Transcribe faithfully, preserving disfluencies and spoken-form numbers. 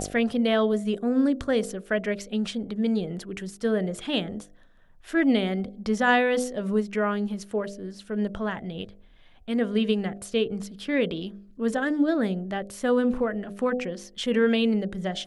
Frankendale was the only place of Frederick's ancient dominions which was still in his hands, Ferdinand, desirous of withdrawing his forces from the Palatinate and of leaving that state in security, was unwilling that so important a fortress should remain in the possession